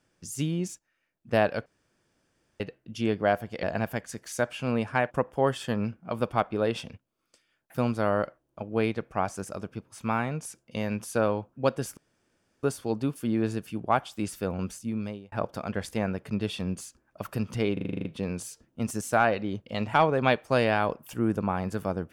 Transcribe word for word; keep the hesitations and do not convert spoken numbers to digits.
disease that occurred geographic and affects exceptionally high proportion of the population. Films are a way to process other people's minds, and so what this list will do for you is if you watch these films, you may help to understand the conditions of contagions in society and how they might play out through the minds of other